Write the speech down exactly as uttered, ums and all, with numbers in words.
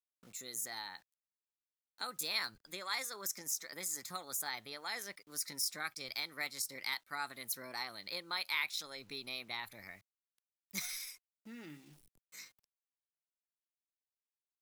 which was, uh, oh damn, the ELIZA was constru- this is a total aside, the ELIZA was constructed and registered at Providence, Rhode Island. It might actually be named after her. hmm.